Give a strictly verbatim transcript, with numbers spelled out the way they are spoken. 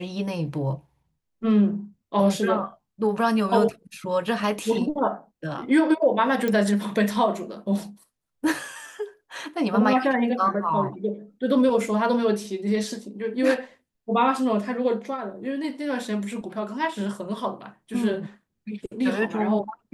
一那一波，嗯，哦，我不知是的，道，我不知道你有没有哦，听说，这还我挺知道，的。因为因为我妈妈就在这方被套住的，哦，那你妈我妈妈现在应妈应该是该还在套住，刚好，对对，都没有说，她都没有提这些事情，就因为我妈妈是那种，她如果赚了，因为那那段时间不是股票刚开始是很好的嘛，就是嗯，利好嘛，然九月中，后